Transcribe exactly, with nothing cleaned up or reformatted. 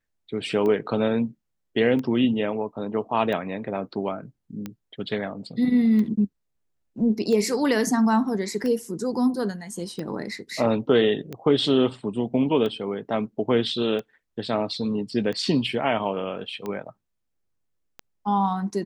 就学位，可能别人读一年，我可能就花两年给他读完，嗯，就这个样子。嗯嗯，也是物流相关或者是可以辅助工作的那些学位，是不是？嗯，对，会是辅助工作的学位，但不会是就像是你自己的兴趣爱好的学位了。哦，对